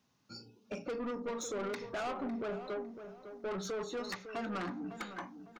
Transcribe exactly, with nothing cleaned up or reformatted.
Este grupo solo estaba compuesto por socios germanos.